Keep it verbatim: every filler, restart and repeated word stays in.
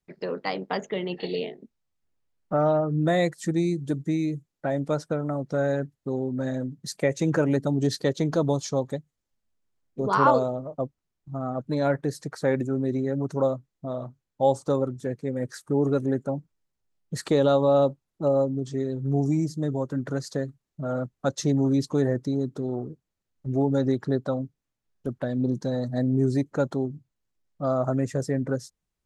तो time pass करने के लिए? आ, मैं एक्चुअली जब भी टाइम पास करना होता है तो मैं स्केचिंग कर लेता हूँ। मुझे स्केचिंग का बहुत शौक है। तो थोड़ा वाओ। अप, हाँ, अपनी आर्टिस्टिक साइड जो मेरी है वो थोड़ा ऑफ द वर्क जाके मैं एक्सप्लोर कर लेता हूँ। इसके अलावा अ, मुझे मूवीज में बहुत इंटरेस्ट है। अ, अच्छी मूवीज कोई रहती है तो वो मैं देख लेता हूँ जब टाइम मिलता है। एंड म्यूजिक का तो अ, हमेशा से इंटरेस्ट